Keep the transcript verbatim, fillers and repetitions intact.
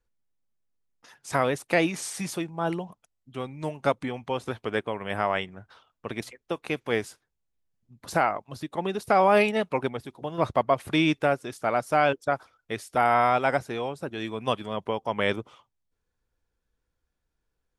¿Sabes que ahí sí soy malo? Yo nunca pido un postre después de comerme esa vaina, porque siento que pues, o sea, me estoy comiendo esta vaina porque me estoy comiendo las papas fritas, está la salsa, está la gaseosa, yo digo, no, yo no me puedo comer.